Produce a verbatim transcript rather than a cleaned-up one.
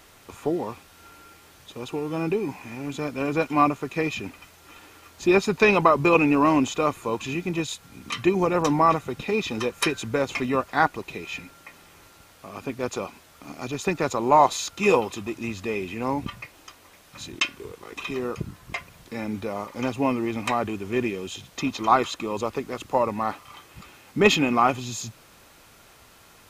before. So that's what we're gonna do. There's that, there's that modification. See, that's the thing about building your own stuff, folks, is you can just do whatever modifications that fits best for your application. Uh, I think that's a, I just think that's a lost skill to these days, you know. Let's see, we do it like here, and uh, and that's one of the reasons why I do the videos, to teach life skills. I think that's part of my mission in life, is just to